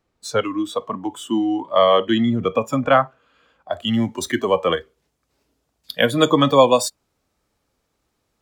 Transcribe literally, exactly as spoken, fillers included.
serveru Supportboxu do jiného datacentra a k jinému poskytovateli. Já jsem to komentoval vlastně